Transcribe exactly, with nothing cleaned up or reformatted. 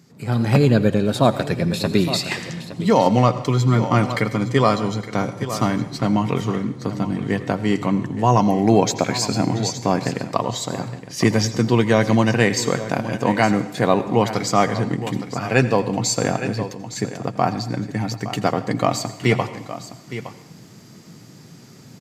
Ihan heinävedellä saakka tekemässä biisiä. Joo, mulla tuli semmoinen ainutkertainen tilaisuus, että, että sain, sain mahdollisuuden tota, niin, viettää viikon Valamon luostarissa semmoisessa taiteilijatalossa. Ja siitä sitten tulikin aika monen reissu, että, että olen käynyt siellä luostarissa aikaisemminkin vähän rentoutumassa ja, ja sitten sit, tota, pääsin sinne nyt ihan sitten kitaroiden kanssa, vivatten kanssa.